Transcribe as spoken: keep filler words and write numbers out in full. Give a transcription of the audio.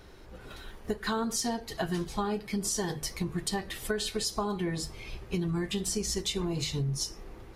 The concept of implied consent can protect first responders in emergency situations.